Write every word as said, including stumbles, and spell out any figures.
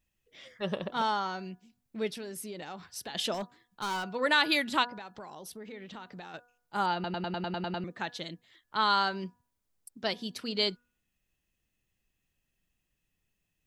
um, which was, you know, special. Um, but we're not here to talk about brawls. We're here to talk about um, McCutcheon. Um, but he tweeted